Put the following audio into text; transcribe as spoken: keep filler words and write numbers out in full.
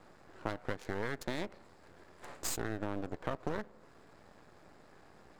high pressure air tank, inserted onto the coupler.